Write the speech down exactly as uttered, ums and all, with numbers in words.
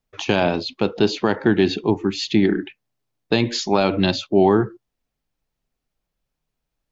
jazz, but this record is oversteered. Thanks, Loudness War.